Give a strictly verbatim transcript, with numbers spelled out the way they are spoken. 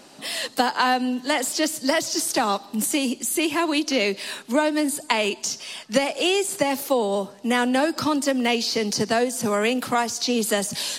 But um, let's just let's just start and see see how we do. Romans eight. There is therefore now no condemnation to those who are in Christ Jesus,